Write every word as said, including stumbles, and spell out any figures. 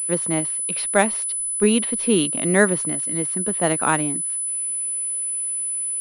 nervousness expressed breed fatigue and nervousness in his sympathetic audience.